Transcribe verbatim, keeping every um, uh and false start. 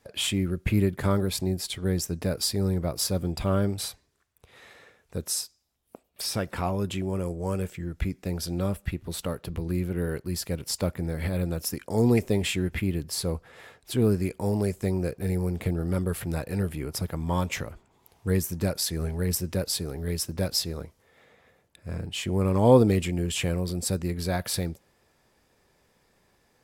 She repeated Congress needs to raise the debt ceiling about seven times. That's psychology one oh one. If you repeat things enough, people start to believe it or at least get it stuck in their head. And that's the only thing she repeated. So it's really the only thing that anyone can remember from that interview. It's like a mantra. Raise the debt ceiling, raise the debt ceiling, raise the debt ceiling. And she went on all the major news channels and said the exact same thing.